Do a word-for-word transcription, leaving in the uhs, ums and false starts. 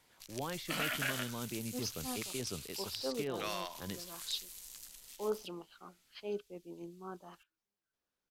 Why should making money online be any different? It isn't. It's a skill, and it's. عذر میخوام. خیر ببینین مادر.